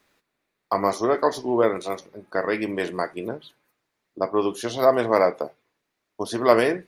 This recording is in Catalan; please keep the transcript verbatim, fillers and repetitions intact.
A mesura que els governs ens encarreguin més màquines, la producció serà més barata, possiblement